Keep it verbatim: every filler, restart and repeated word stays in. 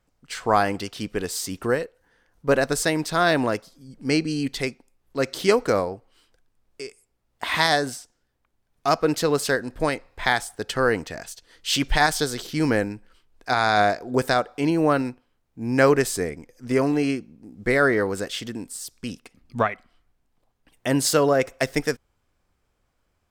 trying to keep it a secret. But at the same time, like, maybe you take, like, Kyoko has, up until a certain point, passed the Turing test. She passed as a human uh, without anyone noticing. The only barrier was that she didn't speak. Right. And so, like, I think that